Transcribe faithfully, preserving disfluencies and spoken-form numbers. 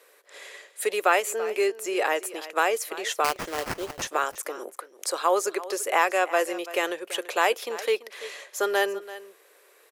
Für die Weißen gilt sie als nicht weiß, für die Schwarzen als nicht schwarz genug. Zu Hause gibt es Ärger, weil sie nicht gerne hübsche Kleidchen trägt, sondern